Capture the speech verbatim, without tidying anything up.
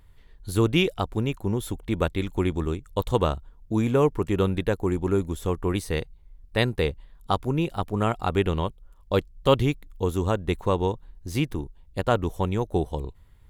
যদি আপুনি কোনো চুক্তি বাতিল কৰিবলৈ অথবা উইলৰ প্ৰতিদ্বন্দ্বিতা কৰিবলৈ গোচৰ তৰিছে, তেন্তে আপুনি আপোনাৰ আবেদনত অত্যধিক অজুহাত দেখুৱাব যিটো এটা দূষণীয় কৌশল।